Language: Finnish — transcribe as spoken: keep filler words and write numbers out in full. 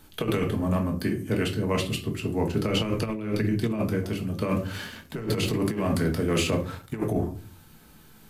toteutumaan ammattijärjestöjen vastustuksen vuoksi. Tai saattaa olla jotakin tilanteita, sanotaan työtaistelutilanteita, joissa joku